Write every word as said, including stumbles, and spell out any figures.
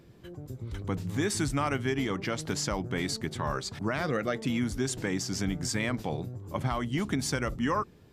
But this is not a video just to sell bass guitars. Rather, I'd like to use this bass as an example of how you can set up your